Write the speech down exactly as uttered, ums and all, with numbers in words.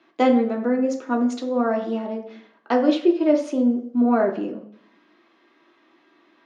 Then, remembering his promise to Laura, he added, "I wish we could have seen more of you."